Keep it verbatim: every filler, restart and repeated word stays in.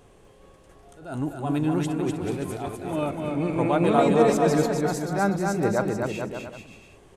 Da, nu, oamenii nu știu, nu știu. Probabil la de ani de zile,